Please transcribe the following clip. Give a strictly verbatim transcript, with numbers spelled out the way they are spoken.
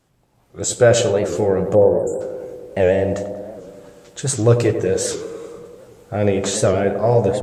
especially for a bullet. And just look at this on each side, all this